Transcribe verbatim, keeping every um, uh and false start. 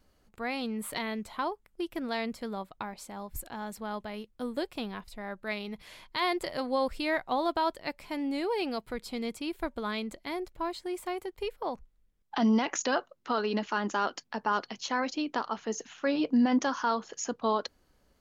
brains and how we can learn to love ourselves as well by looking after our brain. And we'll hear all about a canoeing opportunity for blind and partially sighted people. And next up, Paulina finds out about a charity that offers free mental health support.